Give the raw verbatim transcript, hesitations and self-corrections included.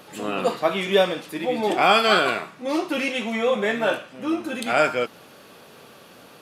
네. 자기 유리하면 드립이지. 아, 네. 는 드립이고요. 맨날 는 드립이. 아, 저...